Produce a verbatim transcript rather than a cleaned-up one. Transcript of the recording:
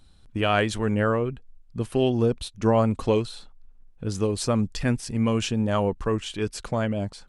The eyes were narrowed, the full lips drawn close, as though some tense emotion now approached its climax.